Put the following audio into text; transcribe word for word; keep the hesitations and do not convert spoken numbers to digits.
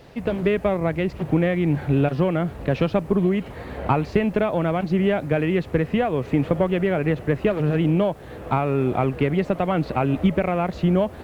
I també per aquells que coneguin la zona, que això s'ha produït al centre on abans hi havia Galeries Preciados. Fins fa poc hi havia Galeries Preciados, és a dir, no el, el que havia estat abans el hiperradar, sinó